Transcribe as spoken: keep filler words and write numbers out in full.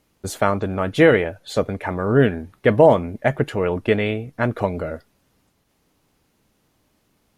is found in Nigeria, southern Cameroon, Gabon, Equatorial Guinea, and Congo.